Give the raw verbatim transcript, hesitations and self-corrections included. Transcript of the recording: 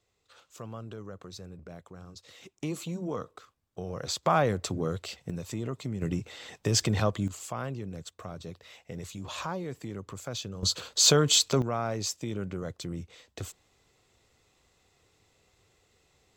from underrepresented backgrounds. If you work or aspire to work in the theater community, this can help you find your next project. And if you hire theater professionals, search the Rise Theater Directory to